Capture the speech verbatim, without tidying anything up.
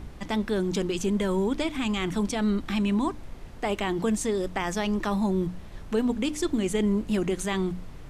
Tăng cường chuẩn bị chiến đấu Tết hai không hai mốt tại cảng quân sự Tả Doanh Cao Hùng với mục đích giúp người dân hiểu được rằng